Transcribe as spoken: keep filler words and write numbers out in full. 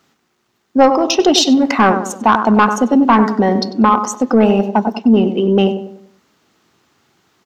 Local tradition recounts that the massive embankment marks the grave of a community mate.